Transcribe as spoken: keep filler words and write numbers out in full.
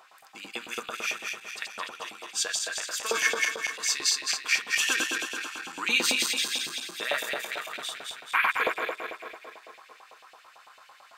The information technology sets an explosion. This is section two. Reasons. There comes Apple.